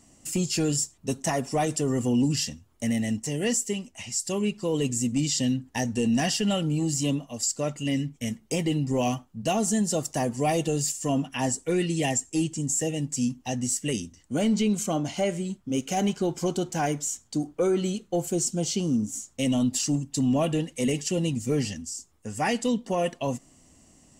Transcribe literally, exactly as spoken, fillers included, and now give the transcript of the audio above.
features the typewriter revolution and an interesting historical exhibition at the National Museum of Scotland in Edinburgh. Dozens of typewriters from as early as eighteen seventy are displayed, ranging from heavy mechanical prototypes to early office machines and on through to modern electronic versions. A vital part of